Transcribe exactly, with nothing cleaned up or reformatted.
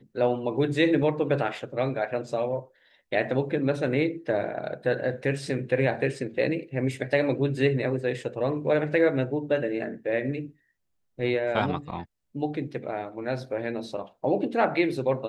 لو مجهود ذهني برضه بتاع الشطرنج عشان صعبة. يعني انت ممكن مثلا ايه ت- ت- ترسم، ترجع ترسم تاني. هي مش محتاجة مجهود ذهني قوي زي الشطرنج، ولا محتاجة مجهود بدني، يعني فاهمني. هي فاهمك ممكن اه. ممكن تبقى مناسبة هنا الصراحة، أو ممكن تلعب جيمز برضه.